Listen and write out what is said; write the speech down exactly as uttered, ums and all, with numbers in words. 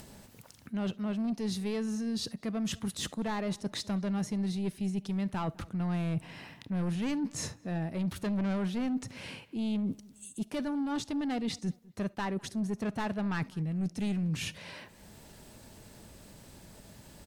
Nós, nós muitas vezes acabamos por descurar esta questão da nossa energia física e mental, porque não é, não é urgente, é importante, mas não é urgente, e, e cada um de nós tem maneiras de tratar, eu costumo dizer, tratar da máquina, nutrir-nos